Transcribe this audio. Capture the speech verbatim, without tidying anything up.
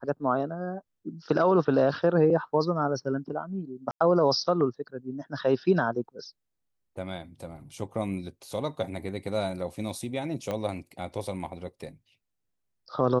حاجات معينة. في الأول وفي الآخر هي حفاظا على سلامة العميل، بحاول أوصل له الفكرة دي إن إحنا خايفين عليك بس. تمام تمام، شكرا لاتصالك. احنا كده كده لو في نصيب يعني ان شاء الله هنك- هنتواصل مع حضرتك تاني. خلاص.